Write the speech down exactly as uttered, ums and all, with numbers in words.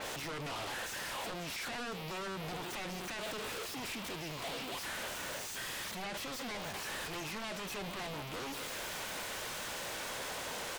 pasională, o mișcare de brutalitate ieșită din comun. În acest moment, legiunea trece în planul doi,